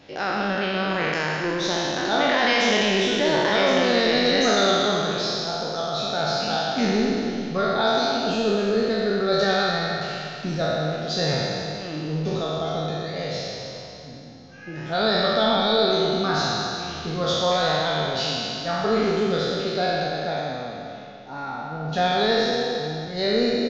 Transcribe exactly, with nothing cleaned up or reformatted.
Lulusan ada ada yang sudah di wisuda, ada yang sudah beres. Konteks atau kapasitas saat ini berarti itu sudah memberikan pembelajaran yang tidak begitu sehat untuk Kabupaten T P S. Karena yang pertama adalah legitimasi kedua sekolah yang ada di sini. Yang berikut juga seperti tadi dikatakan Bung Charles, Bung Eli,